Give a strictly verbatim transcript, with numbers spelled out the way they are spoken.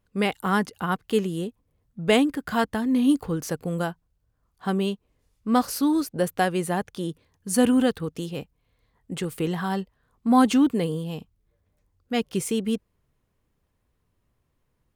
میں آج آپ کے لیے بینک کھاتہ نہیں کھول سکوں گا۔ ہمیں مخصوص دستاویزات کی ضرورت ہوتی ہے جو فی الحال موجود نہیں ہیں۔ میں کسی بھی